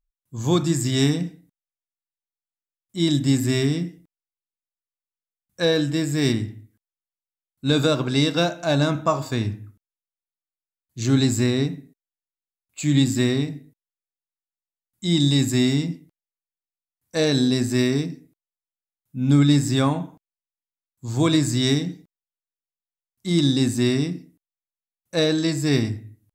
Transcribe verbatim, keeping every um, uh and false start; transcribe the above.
vous disiez, il disait, elle disait. Le verbe lire à l'imparfait. Je lisais, tu lisais, il lisait, elle lisait, nous lisions, vous lisiez, il lisait, elle lisait.